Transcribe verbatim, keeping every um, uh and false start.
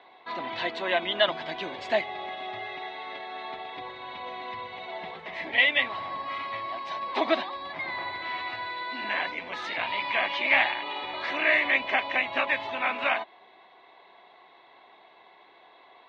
とも隊長やみんなの仇を討ちたい。クレイメンは奴はどこだ？何も知らねえガキがクレイメン閣下に盾つくなんざ。